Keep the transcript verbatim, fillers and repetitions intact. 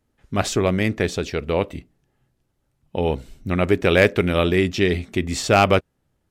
ma solamente ai sacerdoti? O non avete letto nella legge che di sabato